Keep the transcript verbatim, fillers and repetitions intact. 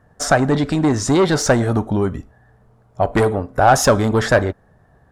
saída de quem deseja sair do clube. Ao perguntar se alguém gostaria